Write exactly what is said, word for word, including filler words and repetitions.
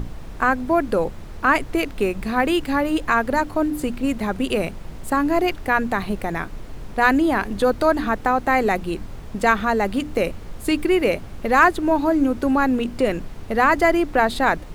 ᱟᱠᱵᱚᱨ ᱫᱚ ᱟᱡ ᱛᱮᱫ ᱜᱮ ᱜᱷᱟᱹᱲᱤ ᱜᱷᱟᱹᱲᱤ ᱟᱜᱽᱨᱟ ᱠᱷᱚᱱ ᱥᱤᱠᱨᱤ ᱫᱷᱟᱹᱵᱤᱡ ᱮ ᱥᱟᱸᱜᱷᱟᱨᱮᱫ ᱠᱟᱱ ᱛᱟᱦᱮᱸ ᱠᱟᱱᱟ ᱨᱟᱹᱱᱤᱭᱟᱜ ᱡᱚᱛᱚᱱ ᱦᱟᱛᱟᱣ ᱛᱟᱭ ᱞᱟᱹᱜᱤᱫ, ᱡᱟᱦᱟᱸ ᱞᱟᱹᱜᱤᱫ ᱛᱮ ᱥᱤᱠᱨᱤ ᱨᱮ ᱨᱟᱡᱽᱢᱚᱦᱚᱞ ᱧᱩᱛᱩᱢᱟᱱ ᱢᱤᱫᱴᱟᱝ ᱨᱟᱡᱽᱟᱹᱨᱤ ᱯᱨᱟᱥᱟᱫᱽ